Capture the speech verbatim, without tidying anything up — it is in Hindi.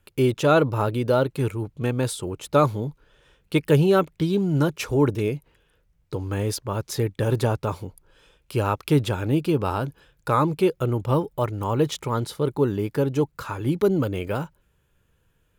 एच आर भागीदार के रूप में मैं सोचता हूँ कि कहीं आप टीम न छोड़ दें, तो मैं इस बात से डर जाता हूँ कि आपके जाने के बाद काम के अनुभव और नॉलेज ट्रांसफ़र को लेकर जो खालीपन बनेगा।